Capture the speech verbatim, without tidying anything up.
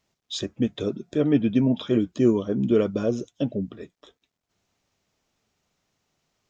Cette méthode permet de démontrer le théorème de la base incomplète.